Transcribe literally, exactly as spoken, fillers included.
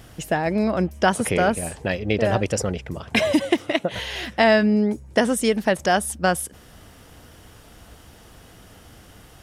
sagen. Und das okay, ist das. Ja. Nein, nee, dann ja. habe ich das noch nicht gemacht. ähm, das ist jedenfalls das, was